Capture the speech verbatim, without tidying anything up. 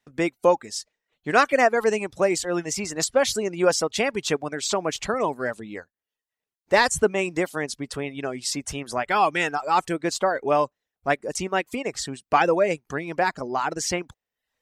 a big focus. You're not going to have everything in place early in the season, especially in the U S L Championship when there's so much turnover every year. That's the main difference between, you know, you see teams like, oh, man, off to a good start. Well, like a team like Phoenix, who's, by the way, bringing back a lot of the same.